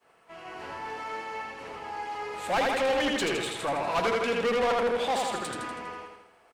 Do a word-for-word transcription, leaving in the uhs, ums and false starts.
five kilometers from Aditya Birla Group Hospital.